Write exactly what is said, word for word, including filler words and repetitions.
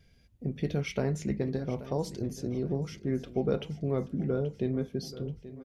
In Peter Steins legendärer Faust-Inszenierung spielt Robert Hunger-Bühler den Mephisto.